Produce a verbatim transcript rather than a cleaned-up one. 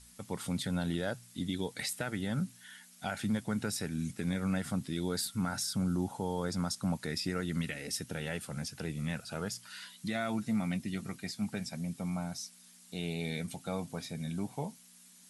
por funcionalidad y digo, está bien. A fin de cuentas, el tener un iPhone, te digo, es más un lujo, es más como que decir, oye, mira, ese trae iPhone, ese trae dinero, ¿sabes? Ya últimamente yo creo que es un pensamiento más eh, enfocado pues en el lujo